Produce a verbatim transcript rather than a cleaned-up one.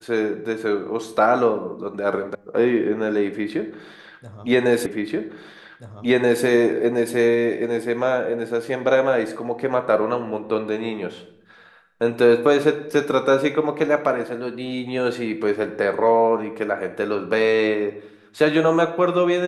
ese, de ese hostal o donde arrendan ahí en el edificio. Ajá, Y en ese edificio, ajá. y en ese, en ese, en ese, ma- en esa siembra de maíz, como que mataron a un montón de niños. Entonces, pues se, se trata así como que le aparecen los niños y pues el terror y que la gente los ve. O sea, yo no me acuerdo bien